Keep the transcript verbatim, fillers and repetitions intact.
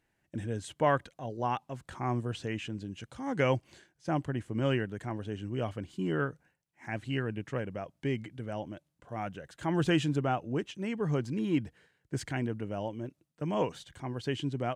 and it has sparked a lot of conversations in Chicago. Sound pretty familiar to the conversations we often hear, have here in Detroit about big development projects. Conversations about which neighborhoods need this kind of development the most. Conversations about